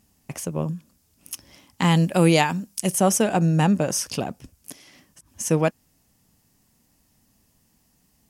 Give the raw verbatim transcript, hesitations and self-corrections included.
flexible. And oh yeah, it's also a members club. So what